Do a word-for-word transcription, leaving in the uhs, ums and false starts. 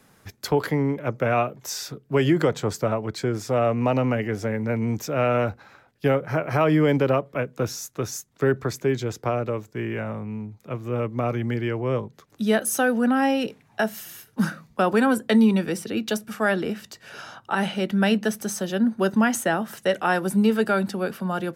talking about where you got your start, which is uh, Mana magazine, and uh, you know h- how you ended up at this this very prestigious part of the um, of the Māori media world. Yeah. So when I uh, f- well when I was in university, just before I left, I had made this decision with myself that I was never going to work for Māori